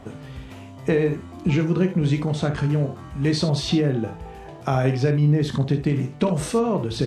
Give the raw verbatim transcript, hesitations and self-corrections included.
Et je voudrais que nous y consacrions l'essentiel à examiner ce qu'ont été les temps forts de cette